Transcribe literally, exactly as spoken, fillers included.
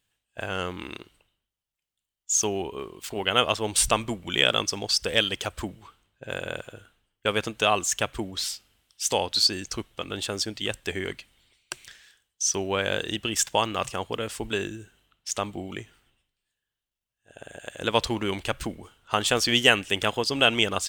Um, så frågan är alltså om Stambouli är den som måste, eller Capoue. Uh, jag vet inte alls Capoues status i truppen, den känns ju inte jättehög. Så uh, i brist på annat kanske det får bli Stambouli. Uh, eller vad tror du om Capoue? Han känns ju egentligen kanske som den mer